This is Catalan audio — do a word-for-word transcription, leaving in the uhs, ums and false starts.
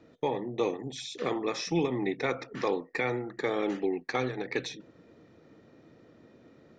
Font, doncs, amb la solemnitat del cant que embolcallen aquests